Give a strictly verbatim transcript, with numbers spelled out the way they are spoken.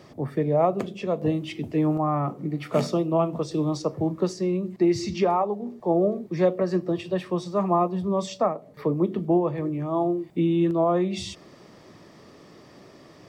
o feriado de Tiradentes, que tem uma identificação enorme com a segurança pública, sem ter esse diálogo com os representantes das Forças Armadas do nosso Estado. Foi muito boa a reunião e nós